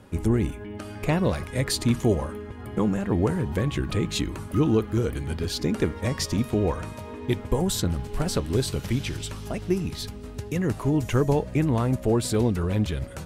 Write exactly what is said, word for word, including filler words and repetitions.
three. Cadillac X T four. No matter where adventure takes you, you'll look good in the distinctive X T four. It boasts an impressive list of features like these: intercooled turbo inline four-cylinder engine,